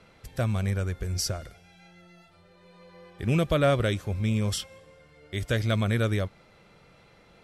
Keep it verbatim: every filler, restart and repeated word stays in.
esta manera de pensar. En una palabra, hijos míos, esta es la manera de